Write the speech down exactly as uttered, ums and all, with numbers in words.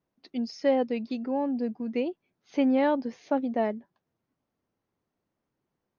une sœur de Guigon de Goudet, seigneur de Saint-Vidal.